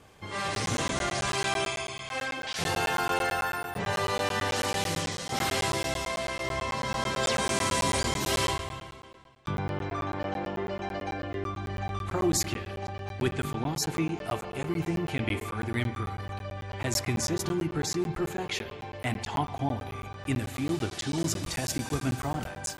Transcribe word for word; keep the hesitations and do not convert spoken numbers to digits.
ProsKit, with the philosophy of everything can be further improved, has consistently pursued perfection and top quality in the field of tools and test equipment products